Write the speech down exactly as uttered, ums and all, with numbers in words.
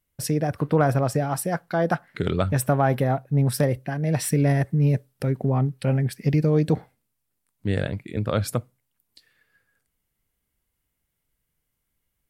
siitä, että kun tulee sellaisia asiakkaita, Kyllä. ja sitä on vaikea niin kuin selittää niille silleen, että, niin, että toi kuva on todennäköisesti editoitu. Mielenkiintoista.